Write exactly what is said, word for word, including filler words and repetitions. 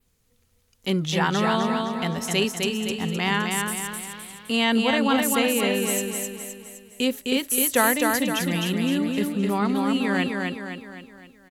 in general, in general and the safety and, the safety and masks. And, and what I want to say is, is if it's, it's starting, starting to drain you, if normally you're an